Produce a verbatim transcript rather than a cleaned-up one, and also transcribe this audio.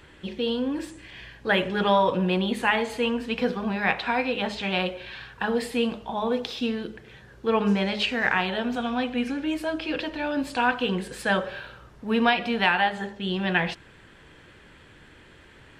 things, like little mini size things, because when we were at Target yesterday, I was seeing all the cute little miniature items and I'm like, these would be so cute to throw in stockings. So we might do that as a theme in our